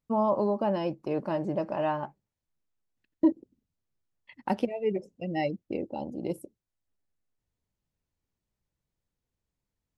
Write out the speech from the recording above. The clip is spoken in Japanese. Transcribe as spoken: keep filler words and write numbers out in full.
もう動かないっていう感じだから、諦めるしかないっていう感じです。